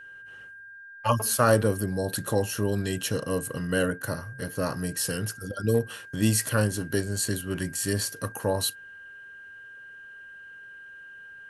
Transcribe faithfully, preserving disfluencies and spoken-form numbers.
outside of the multicultural nature of America, if that makes sense. Because I know these kinds of businesses would exist across